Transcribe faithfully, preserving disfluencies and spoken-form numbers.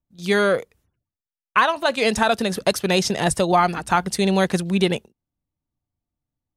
you're, I don't feel like you're entitled to an ex- explanation as to why I'm not talking to you anymore, because we didn't